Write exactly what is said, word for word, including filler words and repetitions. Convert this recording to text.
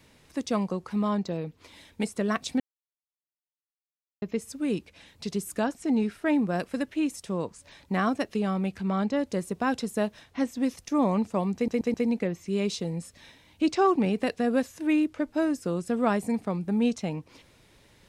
The Jungle Commando, Mister Lachman, this week to discuss a new framework for the peace talks, now that the Army Commander, Desi Bouterse, has withdrawn from the, the, the negotiations. He told me that there were three proposals arising from the meeting.